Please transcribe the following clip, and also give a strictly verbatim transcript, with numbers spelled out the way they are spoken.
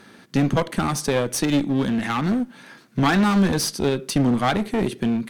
dem Podcast der C D U in Herne. Mein Name ist äh, Timon Radeke, ich bin